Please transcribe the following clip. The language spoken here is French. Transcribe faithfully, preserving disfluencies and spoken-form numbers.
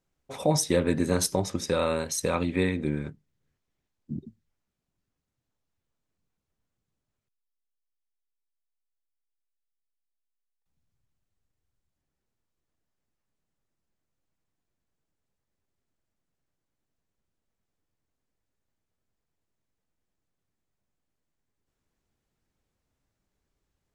En France, il y avait des instances où ça c'est arrivé de...